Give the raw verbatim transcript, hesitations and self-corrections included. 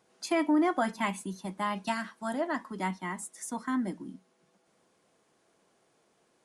چگونه با کسی که در گهواره و کودک است سخن بگویی؟